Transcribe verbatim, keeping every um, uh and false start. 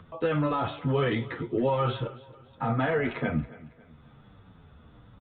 them last week was American.